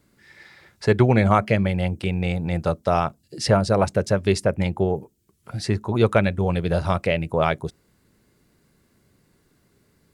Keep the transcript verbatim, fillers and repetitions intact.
se duunin hakeminenkin, niin, niin tota, se on sellaista, että sä pistät niin kuin, siis jokainen duuni pitäisi hakea niin kuin aikuista.